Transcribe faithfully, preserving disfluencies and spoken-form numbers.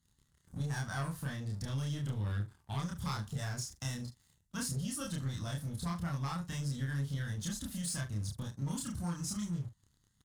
we have our friend Dilla Yador on the podcast, and listen, he's lived a great life, and we've talked about a lot of things that you're going to hear in just a few seconds, but most important, something we